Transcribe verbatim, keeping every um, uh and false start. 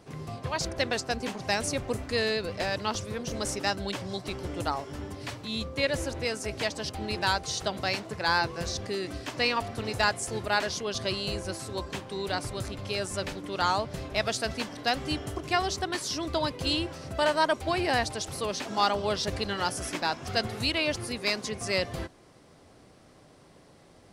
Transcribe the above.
Eu acho que tem bastante importância porque uh, nós vivemos numa cidade muito multicultural e ter a certeza que estas comunidades estão bem integradas, que têm a oportunidade de celebrar as suas raízes, a sua cultura, a sua riqueza cultural é bastante importante e porque elas também se juntam aqui para dar apoio a estas pessoas que moram hoje aqui na nossa cidade. Portanto, vir a estes eventos e dizer